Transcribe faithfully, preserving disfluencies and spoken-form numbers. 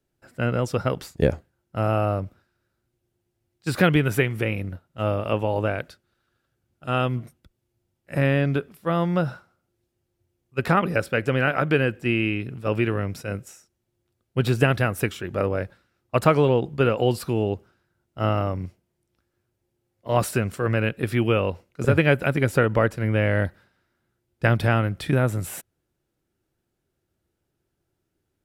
That also helps. Yeah. Um, just kind of be in the same vein uh, of all that. Um, and from the comedy aspect, I mean, I, I've been at the Velveeta Room since, which is downtown sixth Street, by the way. I'll talk a little bit of old school um, Austin for a minute, if you will, because yeah. I think I, I think I started bartending there downtown in two thousand.